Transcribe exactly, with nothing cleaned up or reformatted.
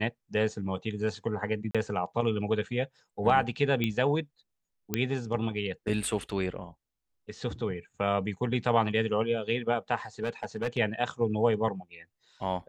دارس المواتير، دارس كل الحاجات دي، دارس الاعطال اللي موجوده فيها، وبعد مم. كده بيزود ويدرس برمجيات السوفت وير اه السوفت وير. فبيكون ليه طبعا اليد العليا، غير بقى بتاع حاسبات. حاسبات يعني اخره ان هو يبرمج يعني. اه